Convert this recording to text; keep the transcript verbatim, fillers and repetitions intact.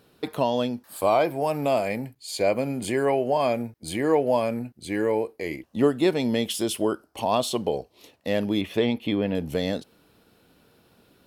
calling five one nine, seven zero one, zero one zero eight. Your giving makes this work possible, and we thank you in advance.